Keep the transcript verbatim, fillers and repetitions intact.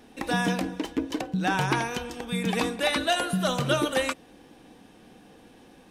La Virgen de los Dolores.